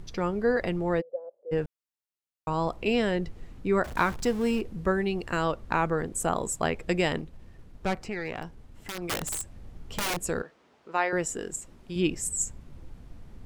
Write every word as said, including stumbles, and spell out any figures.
stronger and more adaptive and you are actively burning out aberrant cells like, again, bacteria, fungus, cancer, viruses, yeasts.